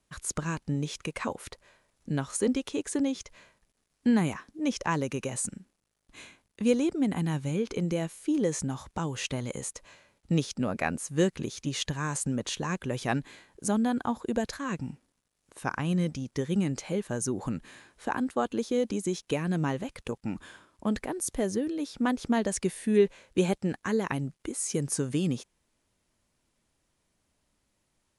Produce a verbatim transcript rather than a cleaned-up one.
Weihnachtsbraten nicht gekauft. Noch sind die Kekse nicht, naja, nicht alle gegessen. Wir leben in einer Welt, in der vieles noch Baustelle ist. Nicht nur ganz wirklich die Straßen mit Schlaglöchern, sondern auch übertragen. Vereine, die dringend Helfer suchen, Verantwortliche, die sich gerne mal wegducken und ganz persönlich manchmal das Gefühl, wir hätten alle ein bisschen zu wenig